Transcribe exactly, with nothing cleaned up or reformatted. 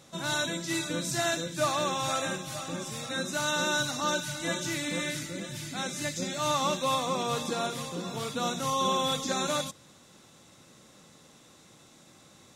هرکی دوست داره سینه زن هات یکی از یکی آقاتر خدا نوکرات